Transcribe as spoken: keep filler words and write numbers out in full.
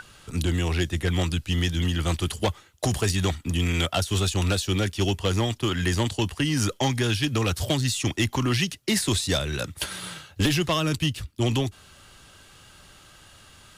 Demiurger est également depuis mai deux mille vingt-trois coprésident d'une association nationale qui représente les entreprises engagées dans la transition écologique et sociale. Les Jeux paralympiques ont donc